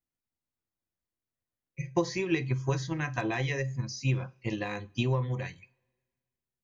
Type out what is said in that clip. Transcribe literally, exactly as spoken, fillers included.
Es posible que fuese una atalaya defensiva en la antigua muralla.